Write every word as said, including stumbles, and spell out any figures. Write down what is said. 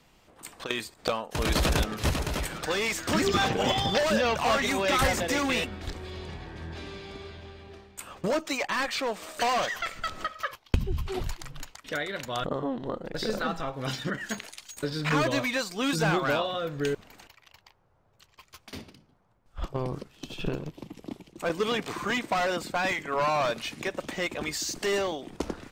Please don't lose to him. Please, please. What no are you guys doing? What the actual fuck? Can I get a bot? Oh my Let's God. just not talk about it, bro. Let's just move How on. did we just lose just that round? On, bro. Oh shit. I literally pre-fired this faggot garage, get the pick, and we still